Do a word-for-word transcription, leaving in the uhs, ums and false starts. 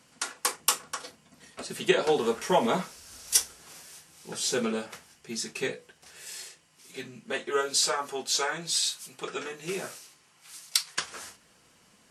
So if you get hold of a Prommer or similar piece of kit, you can make your own sampled sounds and put them in here.